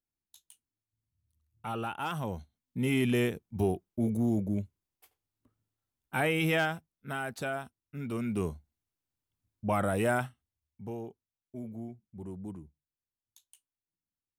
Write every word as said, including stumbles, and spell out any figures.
Ala ahụ niile bụ ugwu ugwu, ahịhịa na-acha ndụ ndụ gbara ya bụ ugwu gburugburu.